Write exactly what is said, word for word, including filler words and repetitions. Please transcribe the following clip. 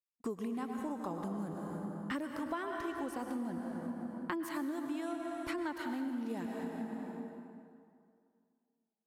गोग्लैना खर' गावदोंमोन आरो गोबां थै गजादोंमोन। आं सानो बियो थांना थानाय नंलिया।